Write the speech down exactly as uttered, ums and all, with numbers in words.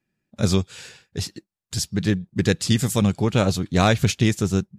Also ich das mit dem mit der Tiefe von Ricotta, also ja, ich verstehe es, dass er